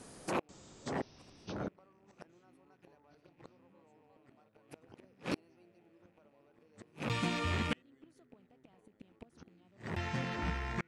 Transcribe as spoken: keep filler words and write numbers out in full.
en una zona que le aparezca el punto rojo, lo marcan, ¿sabes qué? Tienes veinte minutos para moverte de aquí. Incluso cuenta que hace tiempo a su cuñado